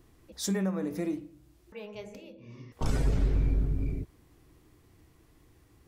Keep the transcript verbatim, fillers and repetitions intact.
सुनेन मैले फेरि प्रियंका जी